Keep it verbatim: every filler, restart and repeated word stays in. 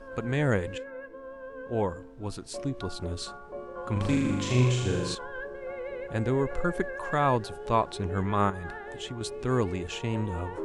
But marriage, or was it sleeplessness, completely changed this. And there were perfect crowds of thoughts in her mind that she was thoroughly ashamed of.